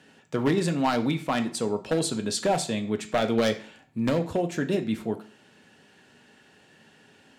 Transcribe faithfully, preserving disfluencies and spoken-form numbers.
The reason why we find it so repulsive and disgusting, which, by the way, no culture did before